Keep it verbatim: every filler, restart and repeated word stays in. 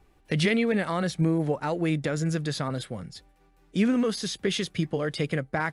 A genuine and honest move will outweigh dozens of dishonest ones. Even the most suspicious people are taken aback